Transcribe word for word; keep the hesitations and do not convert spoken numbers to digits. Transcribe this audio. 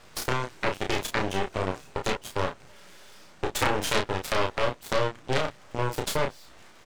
So actually it's going to um, ditch the, the twin shape of the tail pipe, so yeah, no success.